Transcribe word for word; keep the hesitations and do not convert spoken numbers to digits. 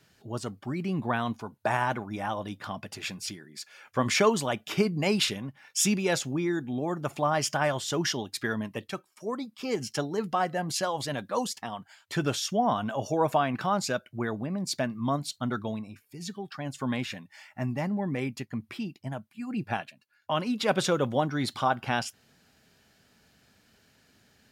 was a breeding ground for bad reality competition series. From shows like Kid Nation, C B S weird Lord of the Flies style social experiment that took forty kids to live by themselves in a ghost town, to The Swan, a horrifying concept where women spent months undergoing a physical transformation and then were made to compete in a beauty pageant. On each episode of Wondery's podcast,